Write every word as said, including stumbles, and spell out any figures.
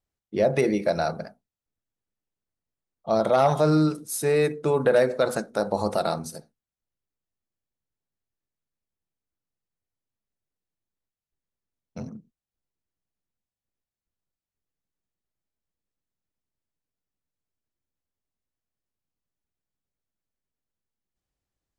या देवी का नाम है। और रामफल से तो डिराइव कर सकता है बहुत आराम से। हम्म,